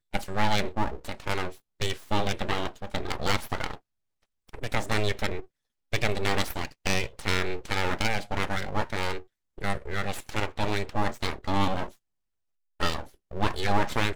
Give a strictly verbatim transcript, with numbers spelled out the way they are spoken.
it's really important to kind of be fully developed within that lifestyle. Because then you can begin to notice like eight, ten, ten hour days, whatever you're working on, you're, you're just kind of going towards that goal of, of what you're trying